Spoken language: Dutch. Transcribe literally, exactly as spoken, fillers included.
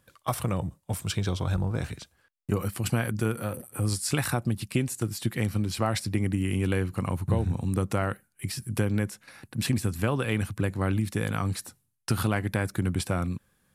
afgenomen. Of misschien zelfs al helemaal weg is. Yo, volgens mij, de, uh, als het slecht gaat met je kind, dat is natuurlijk een van de zwaarste dingen die je in je leven kan overkomen. Mm-hmm. Omdat daar, ik, daar net, misschien is dat wel de enige plek waar liefde en angst tegelijkertijd kunnen bestaan.